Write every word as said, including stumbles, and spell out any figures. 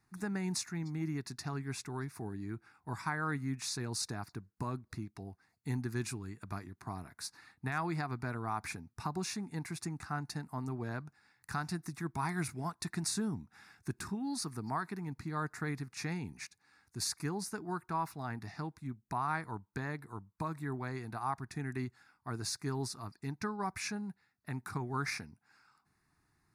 the mainstream media to tell your story for you, or hire a huge sales staff to bug people individually about your products. Now we have a better option. Publishing interesting content on the web, content that your buyers want to consume. The tools of the marketing and P R trade have changed. The skills that worked offline to help you buy or beg or bug your way into opportunity are the skills of interruption and coercion.